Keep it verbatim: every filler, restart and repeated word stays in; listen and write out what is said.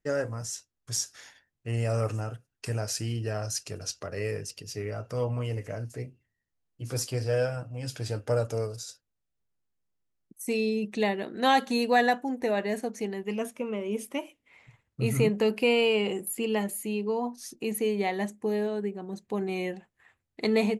Y además, pues eh, adornar que las sillas, que las paredes, que se vea todo muy elegante y pues que sea muy especial para todos. Sí, claro. No, aquí igual apunté varias opciones de las que me diste y Ujú. siento que si las sigo y si ya las puedo, digamos, poner en